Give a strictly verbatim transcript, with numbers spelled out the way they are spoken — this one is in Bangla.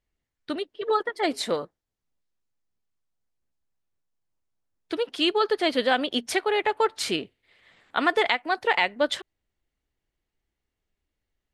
তুমি কি বলতে চাইছো? তুমি কি বলতে চাইছো যে আমি ইচ্ছে করে এটা করছি? আমাদের একমাত্র এক বছর।